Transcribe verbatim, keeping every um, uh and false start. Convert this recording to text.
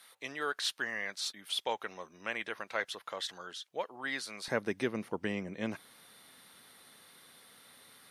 In your experience, you've spoken with many different types of customers. What reasons have they given for being an in